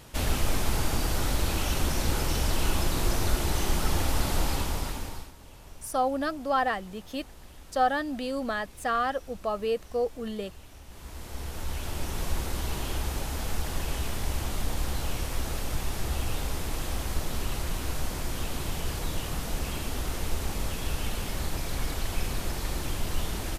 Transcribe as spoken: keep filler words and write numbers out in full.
शौनकद्वारा लिखित चरणव्यूहमा चार उपवेदको उल्लेख